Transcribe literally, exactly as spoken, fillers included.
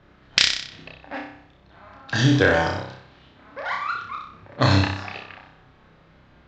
I think they're out. Oh.